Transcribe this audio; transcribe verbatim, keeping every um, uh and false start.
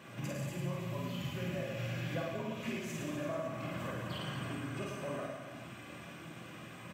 Testimony on the straight. Their own case will never be different. It's just all right.